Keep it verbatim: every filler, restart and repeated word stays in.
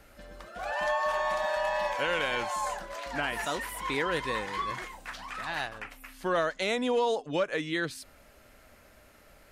There it is. Nice. So spirited. Yes. For our annual What a Year